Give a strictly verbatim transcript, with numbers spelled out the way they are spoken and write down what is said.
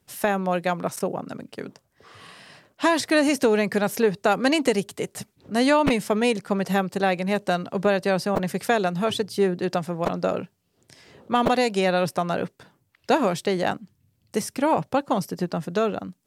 fem år gamla son. Nej men gud. Här skulle historien kunna sluta, men inte riktigt. När jag och min familj kommit hem till lägenheten och börjat göra sig i ordning för kvällen hörs ett ljud utanför våran dörr. Mamma reagerar och stannar upp. Då hörs det igen. Det skrapar konstigt utanför dörren.